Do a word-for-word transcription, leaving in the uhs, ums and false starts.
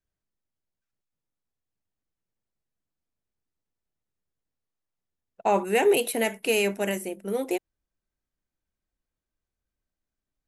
Obviamente, né? Porque eu, por exemplo, não tenho.